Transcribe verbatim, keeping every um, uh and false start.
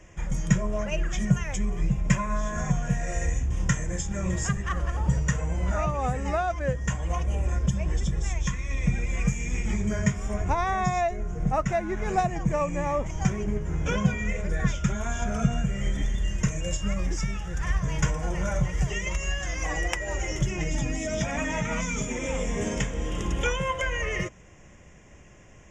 Wait for Oh, I love it. Hi. Okay, you can let it go now.